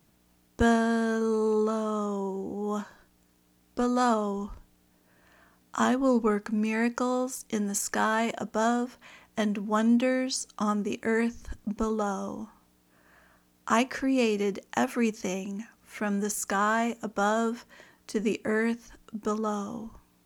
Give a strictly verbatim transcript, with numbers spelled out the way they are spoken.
below, below. I will work miracles in the sky above and wonders on the earth below. I created everything from the sky above to the earth below.